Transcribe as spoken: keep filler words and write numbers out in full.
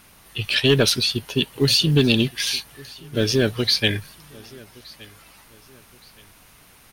Et créer la société Aussi Benelux, basée à Bruxelles.